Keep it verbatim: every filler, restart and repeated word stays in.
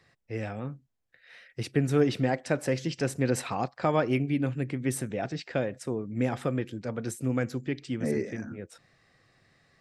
Ja. Ich bin so ich merke tatsächlich, dass mir das Hardcover irgendwie noch eine gewisse Wertigkeit so mehr vermittelt, aber das ist nur mein subjektives Empfinden Ja. jetzt.